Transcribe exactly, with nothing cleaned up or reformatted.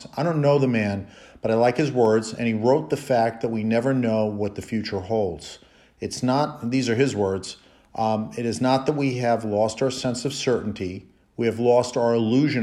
I don't know the man, but I like his words, and he wrote the fact that we never know what the future holds. It's not, these are his words, um, it is not that we have lost our sense of certainty. We have lost our illusion